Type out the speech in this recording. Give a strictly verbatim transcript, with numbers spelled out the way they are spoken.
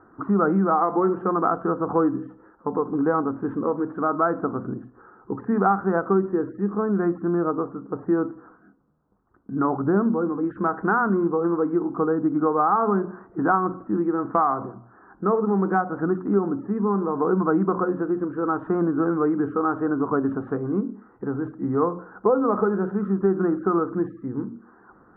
Ksiva Iva Aboim schon aber Ashti Osa Choydish. Hat dort gelernt, dass zwischen Ofen mit Shvat weiß er was nicht. Und Ksiva Achri Yakoitzi Esichoin, weißt du mir, dass das passiert noch dem, wo immer bei Yishma Knani, wo immer bei Yiru Koledi Gigoba Aaron, ist anders Ptiri gewinn Faden. Noch dem, wo man geht, dass er nicht ihr mit Zivon, wo immer bei Yiba Chodesh Rishim Shon Hasheni, so immer bei Yiba Shon Hasheni, so Chodesh Hasheni, das ist ihr. Wo immer bei Chodesh Hasheni steht, wenn ich soll das nicht Zivon.